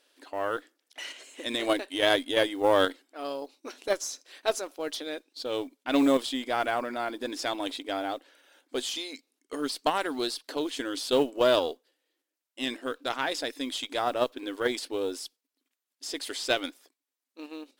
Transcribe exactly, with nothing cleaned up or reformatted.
car? And they went, yeah, yeah, you are. Oh, that's that's unfortunate. So I don't know if she got out or not. It didn't sound like she got out. But she, her spotter was coaching her so well. And her the highest I think she got up in the race was sixth or seventh. Mm-hmm.